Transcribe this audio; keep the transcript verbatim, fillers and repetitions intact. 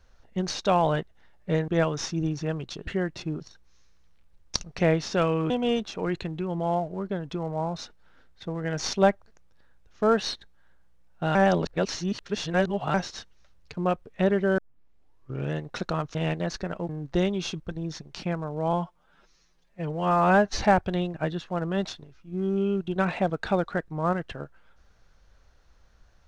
install it and be able to see these images here too. Okay, so image, or you can do them all. We're going to do them all. So we're going to select the first. Uh, let's see, come up editor and click on fan. That's going to open. Then you should put these in Camera Raw. And while that's happening, I just want to mention, if you do not have a color correct monitor,